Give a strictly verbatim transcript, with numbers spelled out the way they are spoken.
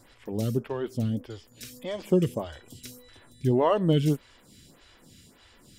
for laboratory scientists and certifiers. The alarm measures